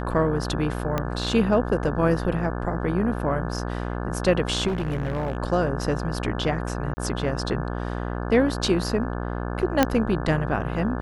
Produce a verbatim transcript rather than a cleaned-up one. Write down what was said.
Corps was to be formed. She hoped that the boys would have proper uniforms, instead of shooting in their old clothes, as Mister Jackson had suggested. There was Jewson. Could nothing be done about him?